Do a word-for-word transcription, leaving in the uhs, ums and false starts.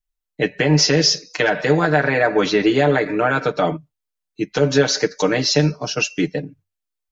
Et penses que la teua darrera bogeria la ignora tothom, i tots els que et coneixen ho sospiten.